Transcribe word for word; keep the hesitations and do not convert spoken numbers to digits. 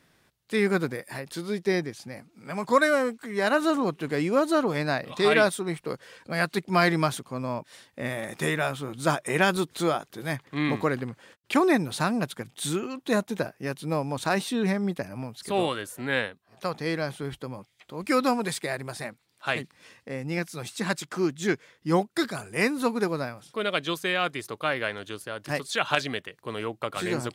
ということで、はい、続いてですね、まあ、これはやらざるをというか言わざるを得ない、はい、テイラー・スウィフトがやってまいりますこの、えー、テイラー・スウィフトザ・エラズツアーってね、うん、もうこれでも去年のさんがつからずっとやってたやつのもう最終編みたいなもんですけど、そうですね、テイラー・スウィフトも東京ドームでしかやりません。はい、はい、えー、にがつのしち、はち、く、じゅうよっかかん連続でございます。これなんか女性アーティスト、海外の女性アーティストとしては初めてこのよっかかん連続